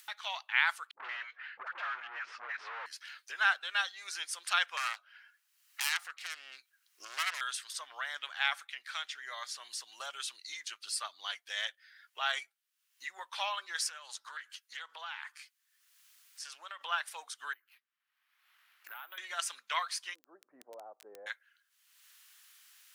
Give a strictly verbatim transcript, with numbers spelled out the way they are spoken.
I call African fraternity societies. They're not they're not using some type of African letters from some random African country or some some letters from Egypt or something like that. Like, you were calling yourselves Greek. You're black. Since when are black folks Greek? Now, I know you got some dark-skinned Greek people out there,